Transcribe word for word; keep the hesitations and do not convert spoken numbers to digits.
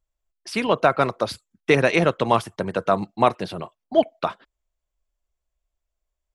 silloin tämä kannattaisi tehdä ehdottomasti, mitä tämä Martin sanoi, mutta